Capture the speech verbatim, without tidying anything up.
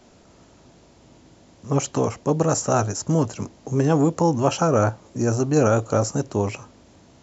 ну что ж побросали смотрим у меня выпало два шара я забираю красный тоже